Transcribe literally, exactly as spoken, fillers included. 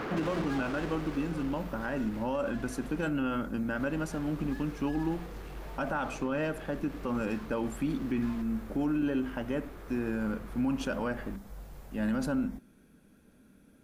عادي برضه المعماري برضه بينزل موقع عادي، ما هو بس الفكرة ان المعماري مثلا ممكن يكون شغله اتعب شوية في حتة التوفيق بين كل الحاجات في منشأ واحد. يعني مثلا